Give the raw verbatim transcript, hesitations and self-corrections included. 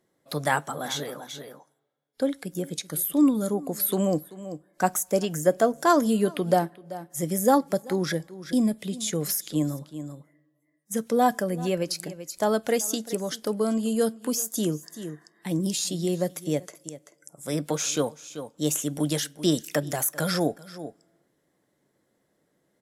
туда положил. Только девочка сунула руку в сумму, как старик затолкал ее туда, завязал потуже и на плечо вскинул. Заплакала девочка, стала просить его, чтобы он ее отпустил, а нищий ей в ответ: «Выпущу, если будешь петь, когда скажу».